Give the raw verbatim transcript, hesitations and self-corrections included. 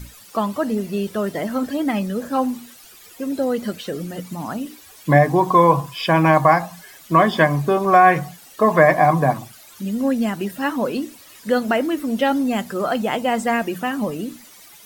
Còn có điều gì tồi tệ hơn thế này nữa không? Chúng tôi thực sự mệt mỏi. Mẹ của cô, Shana Park, nói rằng tương lai có vẻ ảm đạm. Những ngôi nhà bị phá hủy, gần bảy mươi phần trăm nhà cửa ở dải Gaza bị phá hủy.